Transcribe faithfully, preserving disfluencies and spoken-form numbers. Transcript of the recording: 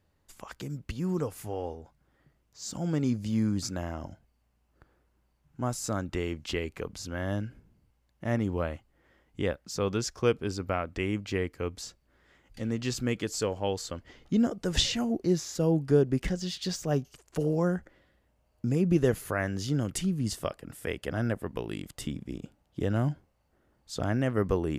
Fucking beautiful. So many views now. My son Dave Jacobs, man. Anyway, yeah, so this clip is about Dave Jacobs, and they just make it so wholesome. You know, the show is so good because it's just like four, maybe they're friends. You know, T V's fucking fake, and I never believe T V, you know? So I never believe